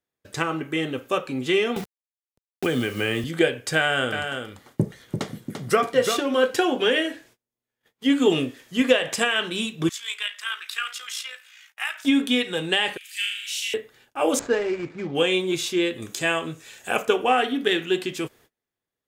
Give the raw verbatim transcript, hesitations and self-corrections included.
Time to be in the fucking gym. Wait a minute, man. You got time. time. Drop that Drop. shit on my toe, man. You gon' you got time to eat, but you ain't got time to count your shit. After you getting a knack of counting shit, I would say if you weighing your shit and counting, after a while you better look at your